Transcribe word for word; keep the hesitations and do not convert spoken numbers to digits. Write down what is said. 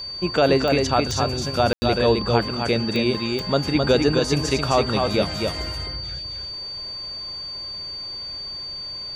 College के छात्र संघ कार्यालय का उद्घाटन केंद्रीय मंत्री गजेंद्र सिंह शेखावत ने किया।